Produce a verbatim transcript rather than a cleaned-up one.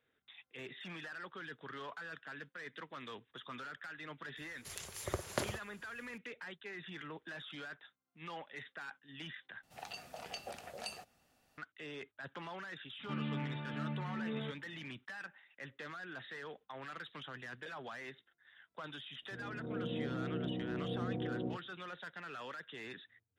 Eh, similar a lo que le ocurrió al alcalde Petro cuando, pues, cuando era alcalde y no presidente. Y lamentablemente, hay que decirlo, la ciudad no está lista. Eh, ha tomado una decisión, o su administración ha tomado la decisión de limitar el tema del aseo a una responsabilidad de la UAESP, cuando si usted habla con los ciudadanos, los ciudadanos saben que las bolsas no las sacan a la hora que es,